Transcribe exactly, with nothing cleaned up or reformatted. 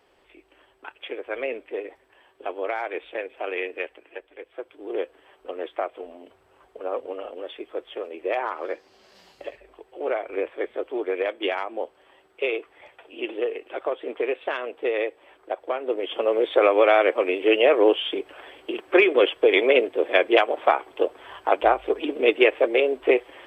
Sì, ma certamente lavorare senza le, le attrezzature non è stata un, una, una, una situazione ideale. Eh, ora le attrezzature le abbiamo e il, la cosa interessante è, da quando mi sono messo a lavorare con l'ingegner Rossi, il primo esperimento che abbiamo fatto ha dato immediatamente